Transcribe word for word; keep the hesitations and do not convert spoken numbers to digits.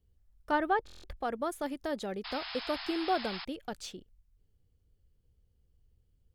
କରୱା ଚୌଥ ପର୍ବ ସହିତ ଜଡ଼ିତ ଏକ କିମ୍ବଦନ୍ତୀ ଅଛି ।